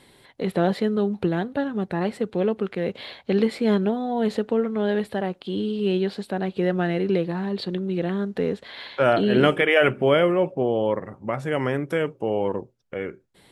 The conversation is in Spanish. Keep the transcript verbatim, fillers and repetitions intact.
Estaba haciendo un plan para matar a ese pueblo porque él decía, no, ese pueblo no debe estar aquí, ellos están aquí de manera ilegal, son inmigrantes. O sea, él no Y quería el pueblo por, básicamente, por, eh,